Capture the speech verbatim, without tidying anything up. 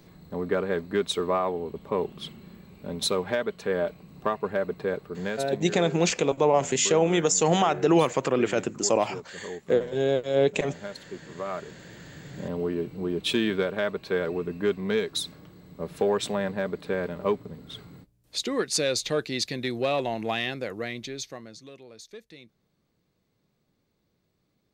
and we've got to have good survival of the poults. And so habitat, proper habitat for nesting. دي كانت مشكلة طبعا في الشاومي، بس هم عدلوها الفترة اللي فاتت بصراحة. كان and we we achieve that habitat with a good mix of forest land habitat and openings. Stewart says turkeys can do well on land that ranges from as little as fifteen